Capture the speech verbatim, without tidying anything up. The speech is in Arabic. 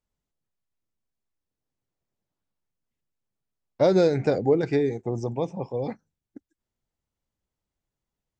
هذا انت بقول لك ايه، انت بتظبطها خلاص.